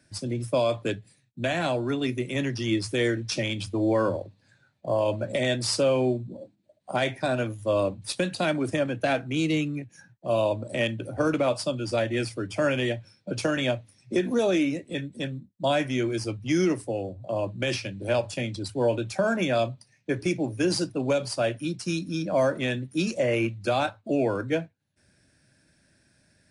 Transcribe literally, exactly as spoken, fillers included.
And he thought that now really the energy is there to change the world. Um, and so I kind of uh, spent time with him at that meeting um, and heard about some of his ideas for Eternia. Eternia. It really, in, in my view, is a beautiful uh, mission to help change this world. Eternia, if people visit the website, E T E R N E A dot org,